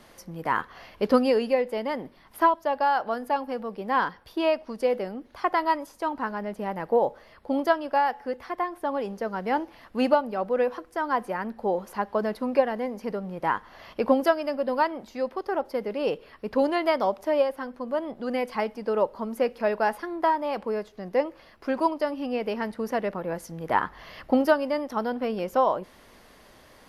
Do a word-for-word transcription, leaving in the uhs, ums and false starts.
동의 의결제는 사업자가 원상 회복이나 피해 구제 등 타당한 시정 방안을 제안하고 공정위가 그 타당성을 인정하면 위법 여부를 확정하지 않고 사건을 종결하는 제도입니다. 공정위는 그동안 주요 포털 업체들이 돈을 낸 업체의 상품은 눈에 잘 띄도록 검색 결과 상단에 보여주는 등 불공정 행위에 대한 조사를 벌여왔습니다. 공정위는 전원회의에서